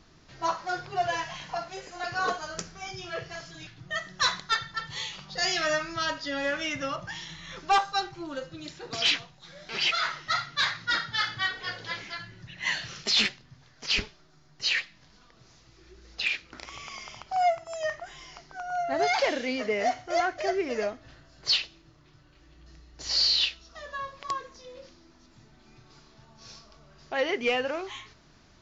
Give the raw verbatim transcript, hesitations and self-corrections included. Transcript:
Vaffanculo, ho visto una cosa, lo spegni per cazzo di... Cioè io me lo immagino, capito? Vaffanculo, spegni sta cosa. Ma perché ride? Non ho capito. Vai dietro.